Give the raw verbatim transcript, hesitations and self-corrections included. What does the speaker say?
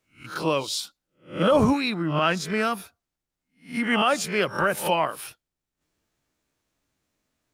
close. You know who he reminds me of? He reminds me of Brett Favre.